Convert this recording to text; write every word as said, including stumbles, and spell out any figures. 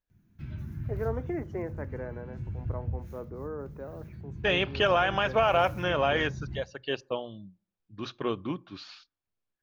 É, geralmente eles têm essa grana, né? Pra comprar um computador, até eu acho que uns tem, porque lá é mais barato, né? Lá essa, essa questão dos produtos